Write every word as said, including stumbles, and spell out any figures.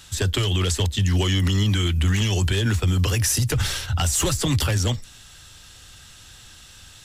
Cette heure de la sortie du Royaume-Uni de, de l'Union européenne, le fameux Brexit, à soixante-treize ans.